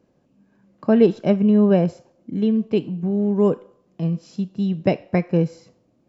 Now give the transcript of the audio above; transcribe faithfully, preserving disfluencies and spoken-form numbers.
College Avenue West Lim Teck Boo Road and City Backpackers